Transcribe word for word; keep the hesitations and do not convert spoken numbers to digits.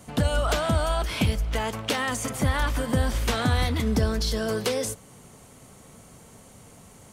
Blow up, hit that gas, it's half of the fun. And don't show this